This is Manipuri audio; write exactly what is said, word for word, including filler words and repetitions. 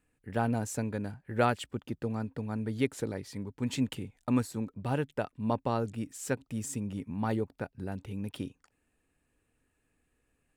ꯔꯥꯅꯥ ꯁꯪꯒꯥꯅ ꯔꯥꯖꯄꯨꯠꯀꯤ ꯇꯣꯉꯥꯟ ꯇꯣꯉꯥꯟꯕ ꯌꯦꯛ ꯁꯂꯥꯏꯁꯤꯡꯕꯨ ꯄꯨꯟꯁꯤꯟꯈꯤ ꯑꯃꯁꯨꯡ ꯚꯥꯔꯠꯇ ꯃꯄꯥꯜꯒꯤ ꯁꯛꯇꯤꯁꯤꯡꯒꯤ ꯃꯥꯌꯣꯛꯇ ꯂꯥꯟꯊꯦꯡꯅꯈꯤ꯫